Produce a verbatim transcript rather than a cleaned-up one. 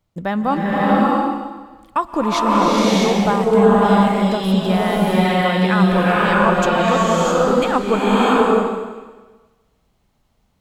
Ben van, akkor is lehet jobbá tenni, odafigyelni, vagy ápolni a kapcsolatot, hogy ne akkor